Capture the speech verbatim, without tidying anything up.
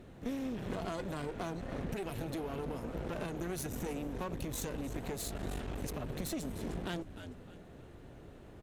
Uh, no, um, pretty much I can do what I want, but um, there is a theme. Barbecue certainly, because it's barbecue season, and, and